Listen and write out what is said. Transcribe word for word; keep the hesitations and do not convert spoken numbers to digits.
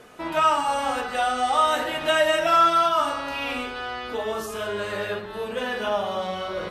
राजा हृदय राखी कौशल पुर